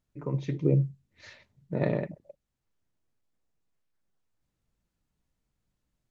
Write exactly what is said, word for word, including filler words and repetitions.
como disciplina. É,